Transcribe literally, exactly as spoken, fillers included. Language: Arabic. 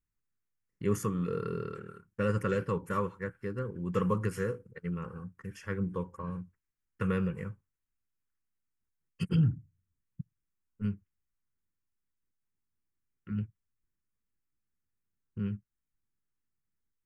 يوصل ثلاثة ثلاثة وبتاع وحاجات كده وضربات جزاء، يعني ما كانتش حاجة متوقعة تماما يعني. مم. مم. مم.